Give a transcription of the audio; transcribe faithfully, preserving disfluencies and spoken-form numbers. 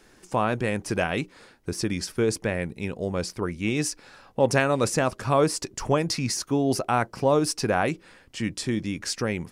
Fire ban today, the city's first ban in almost three years. While down on the south coast, twenty schools are closed today due to the extreme